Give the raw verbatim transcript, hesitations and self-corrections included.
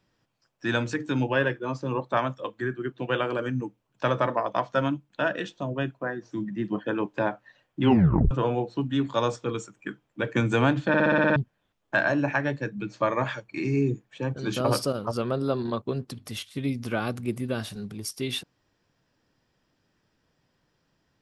لو مسكت موبايلك ده مثلا، رحت عملت ابجريد وجبت موبايل اغلى منه ثلاث اربع اضعاف ثمنه، اه قشطه، موبايل كويس وجديد وحلو بتاع، يوم تبقى مبسوط بيه وخلاص، خلصت كده. لكن زمان ف اقل حاجه كانت بتفرحك ايه بشكل انت شهر. اصلا زمان لما كنت بتشتري دراعات جديدة عشان بلاي ستيشن،